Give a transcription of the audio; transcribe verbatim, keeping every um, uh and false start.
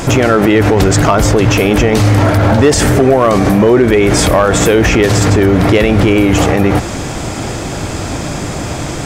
On our vehicles is constantly changing. This forum motivates our associates to get engaged and to